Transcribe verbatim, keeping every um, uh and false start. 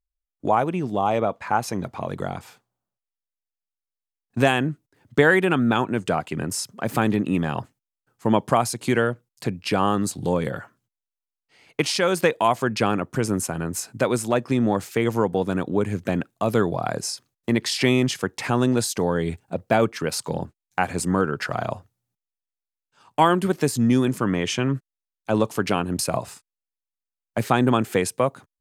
Why would he lie about passing the polygraph? Then, buried in a mountain of documents, I find an email from a prosecutor to John's lawyer. It shows they offered John a prison sentence that was likely more favorable than it would have been otherwise, in exchange for telling the story about Driscoll at his murder trial. Armed with this new information, I look for John himself. I find him on Facebook